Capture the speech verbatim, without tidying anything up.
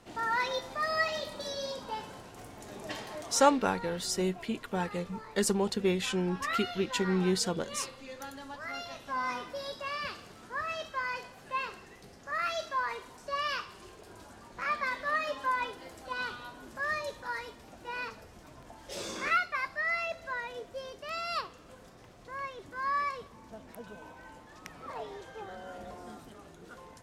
Some baggers say peak bagging is a motivation to keep reaching new summits.